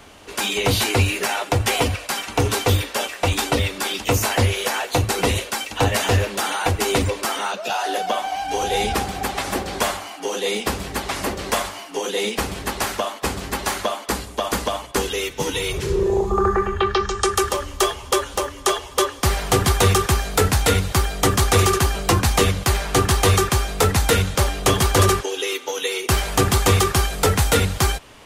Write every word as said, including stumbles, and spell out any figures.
ये श्री राम ने उनकी भक्ति में मिलके सारे आज बोले हर हर महादेव महाकाल बम बोले बम बोले बम बोले बम बम बम बम बोले बोले